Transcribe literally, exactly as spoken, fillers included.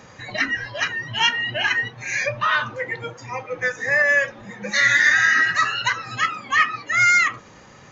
Ah, look at the top of his head.